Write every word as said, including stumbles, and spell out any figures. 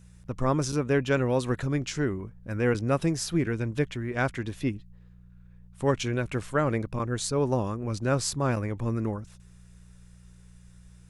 The promises of their generals were coming true, and there is nothing sweeter than victory after defeat. Fortune, after frowning upon her so long, was now smiling upon the North.